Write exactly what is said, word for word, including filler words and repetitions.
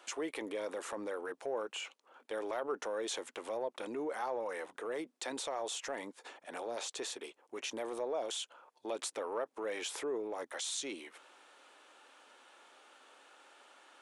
As we can gather from their reports, their laboratories have developed a new alloy of great tensile strength and elasticity, which nevertheless lets the rep rays through like a sieve.